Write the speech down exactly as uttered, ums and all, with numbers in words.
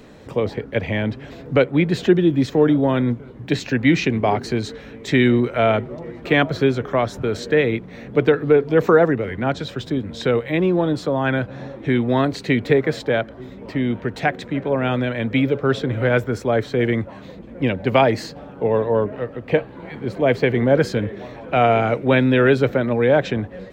close at hand. But we distributed these forty-one distribution boxes to uh, campuses across the state, but they're, but they're for everybody, not just for students. So anyone in Salina who wants to take a step to protect people around them and be the person who has this life-saving, you know, device or, or, or this life-saving medicine uh, when there is a fentanyl reaction,